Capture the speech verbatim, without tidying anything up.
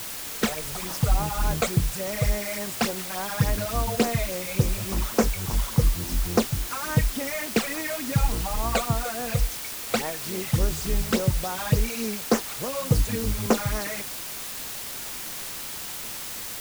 As we start to dance the night away, I can feel your heart as you pushing your body close to mine.